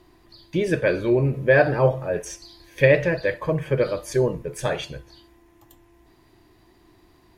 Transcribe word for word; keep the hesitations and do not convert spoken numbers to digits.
Diese Personen werden auch als „Väter der Konföderation“ bezeichnet.